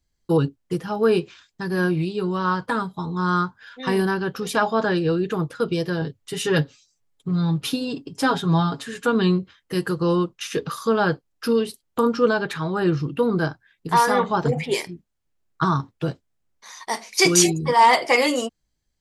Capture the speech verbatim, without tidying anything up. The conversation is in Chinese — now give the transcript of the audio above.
对，给它喂那个鱼油啊、蛋黄啊，还有嗯那个猪消化的，有一种特别的，就是嗯批叫什么，就是专门给狗狗吃喝了猪帮助那个肠胃蠕动的一个啊，那种消化的补品。东西啊。对，哎，这听起所以来感觉你